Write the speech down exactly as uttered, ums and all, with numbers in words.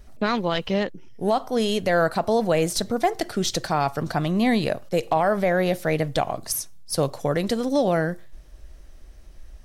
Sounds like it. Luckily, there are a couple of ways to prevent the Kushtaka from coming near you. They are very afraid of dogs. So according to the lore,